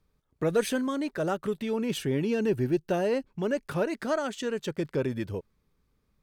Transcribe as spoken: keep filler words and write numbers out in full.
પ્રદર્શનમાંની કલાકૃતિઓની શ્રેણી અને વિવિધતાએ મને ખરેખર આશ્ચર્યચકિત કરી દીધો.